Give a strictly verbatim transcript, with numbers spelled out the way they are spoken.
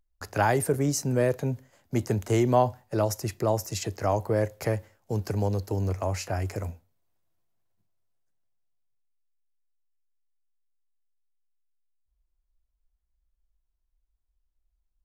drei verwiesen werden mit dem Thema elastisch-plastische Tragwerke unter monotoner Laststeigerung.